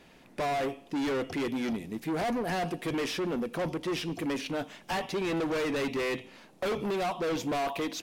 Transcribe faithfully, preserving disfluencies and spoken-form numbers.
by the European Union. If you hadn't had the Commission and the Competition Commissioner acting in the way they did, opening up those markets,